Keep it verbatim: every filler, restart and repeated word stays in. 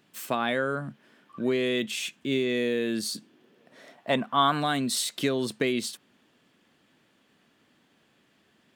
Fire, which is an online skills-based